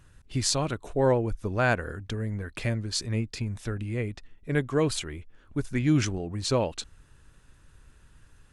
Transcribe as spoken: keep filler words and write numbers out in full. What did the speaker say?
He sought a quarrel with the latter during their canvass in eighteen thirty-eight in a grocery, with the usual result.